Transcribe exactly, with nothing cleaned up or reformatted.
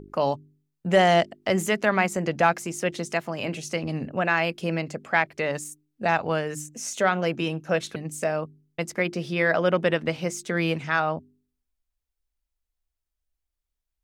The azithromycin to doxy switch is definitely interesting. And when I came into practice, that was strongly being pushed. And so it's great to hear a little bit of the history and how